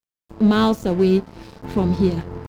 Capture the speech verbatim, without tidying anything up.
miles away from here.